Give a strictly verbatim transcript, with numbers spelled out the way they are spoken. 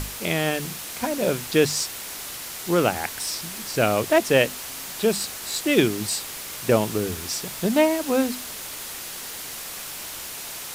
and kind of just relax. So that's it. Just snooze, don't lose. And that was